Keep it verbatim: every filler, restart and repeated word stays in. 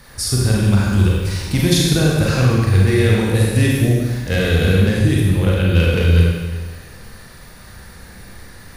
صفتها بالمحدودة. كيفاش ترى التحرك هذايا وأهدافه؟ أهداف من وراء